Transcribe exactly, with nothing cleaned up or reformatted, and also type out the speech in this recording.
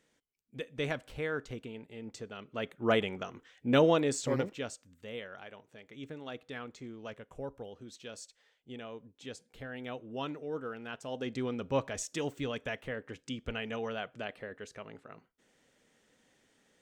they have care taken into them, like writing them. No one is sort mm-hmm. of just there, I don't think. Even like down to like a corporal who's just, you know, just carrying out one order and that's all they do in the book. I still feel like that character's deep and I know where that, that character's coming from.